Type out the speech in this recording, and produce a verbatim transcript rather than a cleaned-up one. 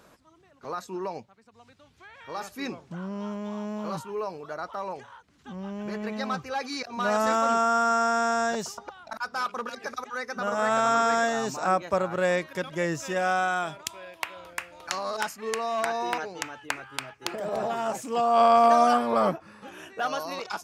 Kelas lu long. Kelas Vin. Hmm. Kelas lu long, udah rata long. Hmm. Baterainya mati lagi sama nice. Rata upper bracket, upper bracket, upper bracket, nice. Upper bracket guys ya. Kelas lu long. Mati mati mati mati mati. Kelas long long. Lama sendiri.